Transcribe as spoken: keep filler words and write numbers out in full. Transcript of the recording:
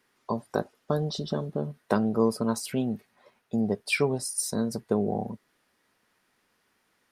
of that bungee jumper dangles on a string, in the truest sense of the word.